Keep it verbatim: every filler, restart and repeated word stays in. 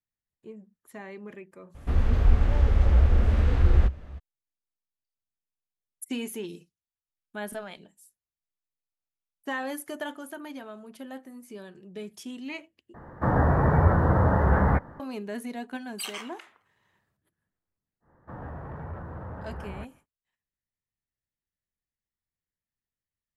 Y sabe muy rico. Sí, sí, más o menos. ¿Sabes qué otra cosa me llama mucho la atención de Chile? ¿Recomiendas ir a conocerla? Ok.